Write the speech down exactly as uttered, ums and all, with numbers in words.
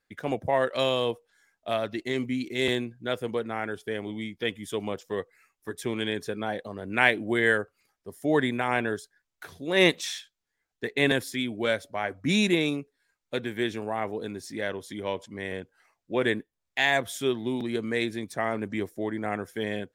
become a part of uh, the N B N Nothing But Niners family. We thank you so much for, for tuning in tonight on a night where the 49ers clinch the N F C West by beating a division rival in the Seattle Seahawks, man. What an absolutely amazing time to be a 49er fan.